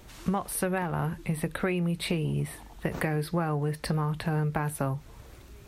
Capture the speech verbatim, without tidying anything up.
Mozzarella is a creamy cheese that goes well with tomato and basil.